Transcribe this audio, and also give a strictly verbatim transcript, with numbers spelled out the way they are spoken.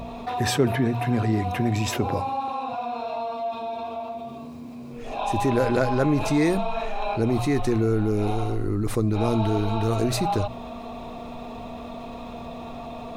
Et seul, tu, tu n'es rien, tu n'existes pas. C'était la, la, l'amitié, l'amitié était le, le, le fondement de, de la réussite.